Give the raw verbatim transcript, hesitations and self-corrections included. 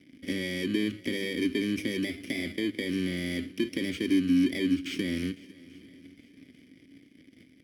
eh, mostra riferenze al passato con eh, tutta una serie di audizioni